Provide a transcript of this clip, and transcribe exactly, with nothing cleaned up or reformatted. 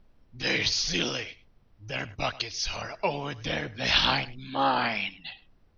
They're silly. Their buckets are over there behind mine.